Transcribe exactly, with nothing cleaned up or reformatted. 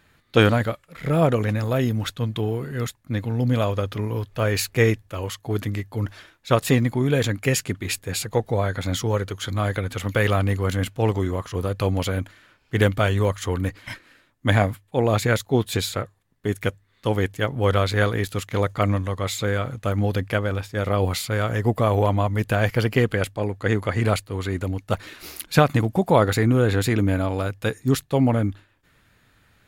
Toi on aika raadollinen laji, musta tuntuu just niin kuin lumilautailu tai skeittaus kuitenkin, kun sä oot siinä niin kuin yleisön keskipisteessä koko aika sen suorituksen aikana, että jos mä peilaan niin kuin esimerkiksi polkujuoksua tai tuommoiseen pidempään juoksuun, niin mehän ollaan siellä skutsissa pitkät tovit ja voidaan siellä istuskella kannonnokassa ja, tai muuten kävellä siellä rauhassa ja ei kukaan huomaa mitään. Ehkä se G P S-pallukka hiukan hidastuu siitä, mutta sä oot niin kuin koko aika siinä yleisön silmien alla, että just tommonen